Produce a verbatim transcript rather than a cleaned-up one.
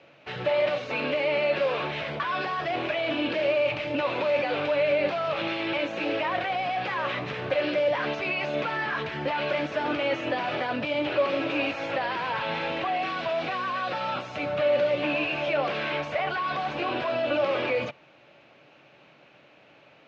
Pero sin ego, habla de frente, no juega el juego, es sin carreta, prende la chispa, la prensa honesta también conquista. Fue abogado, sí, pero eligió ser la voz de un pueblo que